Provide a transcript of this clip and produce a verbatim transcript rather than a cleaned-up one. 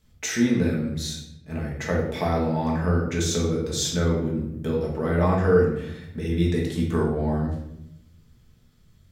tree limbs and I try to pile them on her just so that the snow wouldn't build up right on her and maybe they'd keep her warm.